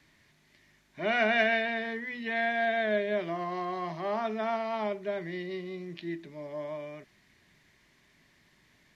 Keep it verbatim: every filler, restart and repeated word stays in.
Hai Vijay Lahazadamin Kitmor